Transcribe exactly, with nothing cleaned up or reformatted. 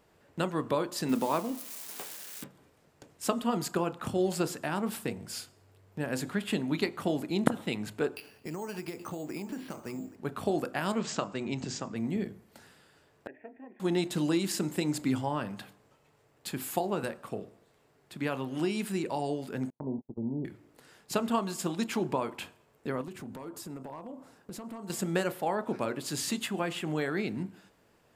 Number of boats in the Bible. Sometimes God calls us out of things. You know, as a Christian, we get called into things, but in order to get called into something, we're called out of something into something new. And sometimes we need to leave some things behind to follow that call, to be able to leave the old and come into the new. Sometimes it's a literal boat. There are literal boats in the Bible. And sometimes it's a metaphorical boat. It's a situation we're in